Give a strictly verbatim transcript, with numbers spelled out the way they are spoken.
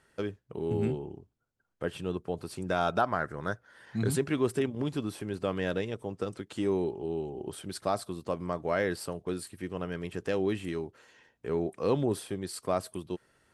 sabe? Uhum, O... Partindo do ponto, assim, da, da Marvel, né? Eu uhum, sempre gostei muito dos filmes do Homem-Aranha, contanto que o, o- os filmes clássicos do Tobey Maguire são coisas que ficam na minha mente até hoje. Eu, eu amo os filmes clássicos